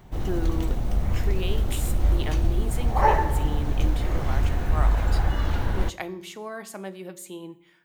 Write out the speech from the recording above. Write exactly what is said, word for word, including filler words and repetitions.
who creates the amazing fanzine Into the Larger World, which I'm sure some of you have seen